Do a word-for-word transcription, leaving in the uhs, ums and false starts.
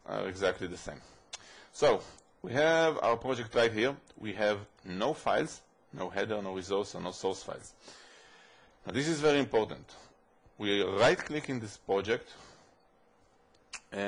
are exactly the same. So we have our project right here. We have no files, no header, no resource, or no source files. Now this is very important. We right-click in this project,